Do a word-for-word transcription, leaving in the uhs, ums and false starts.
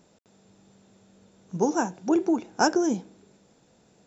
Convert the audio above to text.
булат бульбуль оглы